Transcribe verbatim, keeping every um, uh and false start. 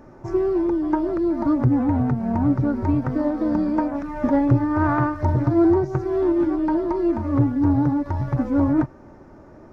जो बिगड़ गया वो नसीब हूँ जो